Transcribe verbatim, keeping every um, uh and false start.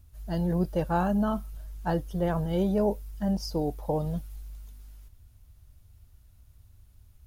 En luterana altlernejo en Sopron.